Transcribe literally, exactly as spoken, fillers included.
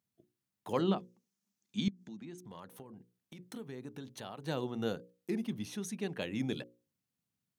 കൊള്ളാം. ഈ പുതിയ സ്മാർട്ട് ഫോൺ ഇത്ര വേഗത്തിൽ ചാർജ് ആവുമെന്ന് എനിക്ക് വിശ്വസിക്കാൻ കഴിയുന്നില്ല.